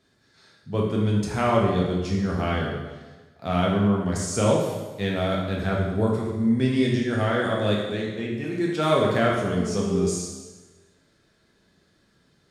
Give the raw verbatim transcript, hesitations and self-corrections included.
But the mentality of a junior hire, uh, I remember myself and uh, and having worked with many a junior hire, I'm like, they, they did a good job of capturing some of this